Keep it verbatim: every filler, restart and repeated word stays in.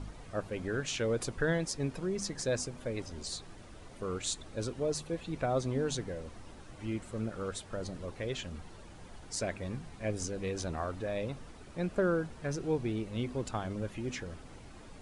Our figures show its appearance in three successive phases. First, as it was fifty thousand years ago, viewed from the Earth's present location. Second, as it is in our day. And third, as it will be in equal time in the future.